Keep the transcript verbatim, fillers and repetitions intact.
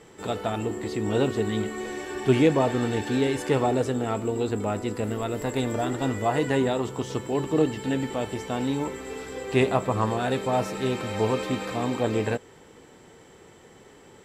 का ताल्लुक़ किसी मज़हब से नहीं है। तो ये बात उन्होंने की है। इसके हवाले से मैं आप लोगों से बातचीत करने वाला था कि इमरान खान वाहिद है यार, उसको सपोर्ट करो जितने भी पाकिस्तानी हो, कि अब हमारे पास एक बहुत ही काम का लीडर है।